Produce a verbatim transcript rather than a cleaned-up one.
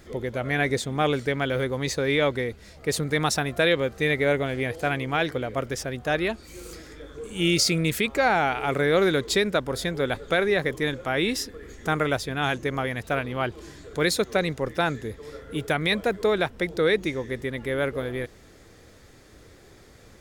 Porque también hay que sumarle el tema de los decomisos de hígado, que, que es un tema sanitario, pero tiene que ver con el bienestar animal, con la parte sanitaria. Y significa alrededor del ochenta por ciento de las pérdidas que tiene el país están relacionadas al tema bienestar animal. Por eso es tan importante. Y también está todo el aspecto ético que tiene que ver con el bienestar.